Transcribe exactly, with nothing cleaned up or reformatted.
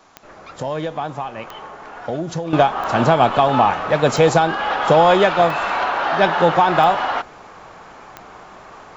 再一板發力，好衝㗎！陳生華救埋一個車身，再一個一個關鬥。